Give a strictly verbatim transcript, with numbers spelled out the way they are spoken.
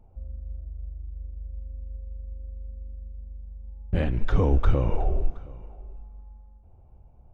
and Coco.